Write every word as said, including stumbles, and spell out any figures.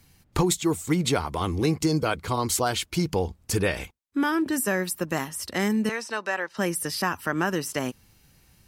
Post your free job on linkedin.com slash people today. Mom deserves the best, and there's no better place to shop for Mother's Day